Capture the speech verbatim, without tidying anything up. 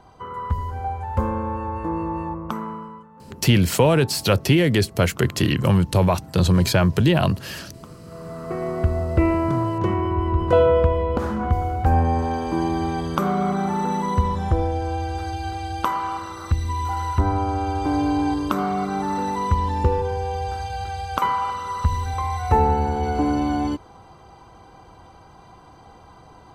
Tillför ett strategiskt perspektiv, om vi tar vatten som exempel igen.